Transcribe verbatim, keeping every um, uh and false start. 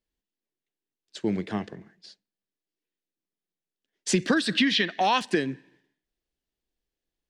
It's when we compromise. See, persecution often